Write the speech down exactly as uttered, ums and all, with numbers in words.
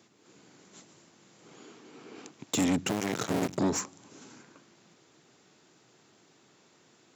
территория хомяков